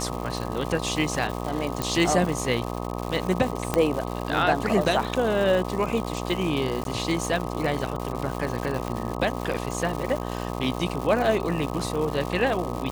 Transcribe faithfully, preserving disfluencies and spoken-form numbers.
مثلا لو انت تشتري سهم تمام تشتري سهم ازاي؟ من البنك. ازاي بقى؟ اه تروح البنك آه تروحي تشتري تشتري سهم، تقولي عايز احط مبلغ كذا كذا في البنك في السهم ده، بيديك الورقه يقول لك بص هو ده كده.